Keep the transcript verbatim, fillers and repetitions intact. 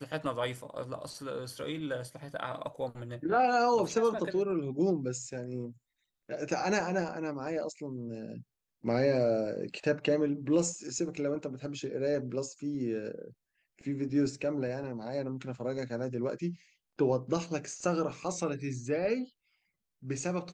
أسلحتنا ضعيفة، لا أصل إسرائيل أسلحتها أقوى مننا. لا لا، هو وفي ناس بسبب ما كان. تطوير الهجوم بس يعني. انا انا انا معايا اصلا، معايا كتاب كامل بلس، سيبك لو انت ما بتحبش القرايه، بلس في في فيديوز كامله يعني. انا معايا، انا ممكن افرجك عليها دلوقتي، توضح لك الثغره حصلت ازاي بسبب